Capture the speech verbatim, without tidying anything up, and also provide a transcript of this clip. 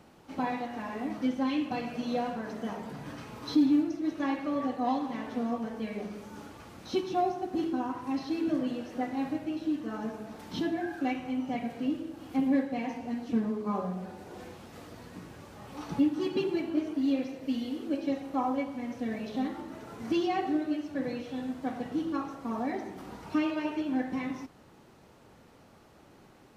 Inspired attire designed by Zia herself. She used recycled and all-natural materials. She chose the peacock as she believes that everything she does should reflect integrity and her best and true color. In keeping with this year's theme, which is solid menstruation, Zia drew inspiration from the peacock's colors, highlighting her pants